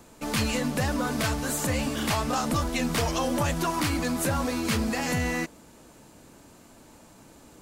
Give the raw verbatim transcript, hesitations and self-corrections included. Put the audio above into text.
Me and them are not the same. I'm not looking for a wife, don't even tell me your name.